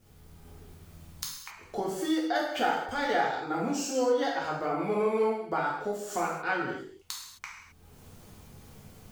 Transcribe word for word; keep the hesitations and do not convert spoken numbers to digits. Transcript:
Kofi atwa paya na n'ahosuo yɛ ahabammono no baako fa awe.